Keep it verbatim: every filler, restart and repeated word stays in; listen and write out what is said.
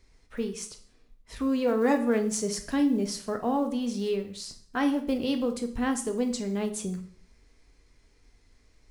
Priest, through your reverence's kindness for all these years, I have been able to pass the winter nights in